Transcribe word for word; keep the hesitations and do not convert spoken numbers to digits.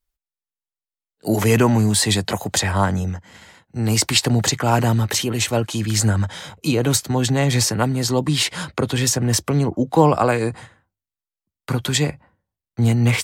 Uvědomuju si, že trochu přeháním. Nejspíš tomu přikládám příliš velký význam. Je dost možné, že se na mě zlobíš, protože jsem nesplnil úkol, ale protože mě nechceš